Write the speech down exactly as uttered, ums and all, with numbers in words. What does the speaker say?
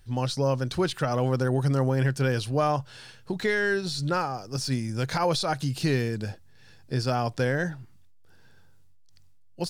Much love. And Twitch crowd over there working their way in here today as well. Who cares? Nah, let's see. The Kawasaki Kid is out there. What's